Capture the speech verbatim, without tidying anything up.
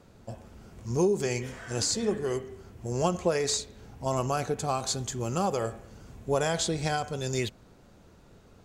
moving an acetyl group from one place on a mycotoxin to another, what actually happened in these